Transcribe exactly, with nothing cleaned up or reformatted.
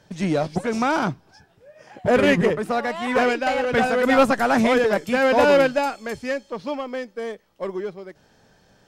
Gia, busquen más. Enrique, yo pensaba que aquí iba, de verdad, de verdad, pensaba de que verdad, me iba a sacar la gente oye, de aquí. De verdad, todo. de verdad, me siento sumamente orgulloso de